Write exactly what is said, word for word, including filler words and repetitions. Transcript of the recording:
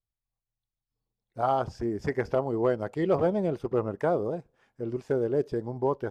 Ah, sí, sí que está muy bueno. Aquí los venden en el supermercado, ¿eh? El dulce de leche en un bote